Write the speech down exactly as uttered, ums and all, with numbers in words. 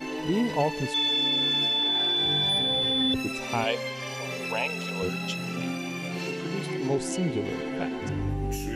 Being all concerned with its high rangular chimney produced a most singular effect.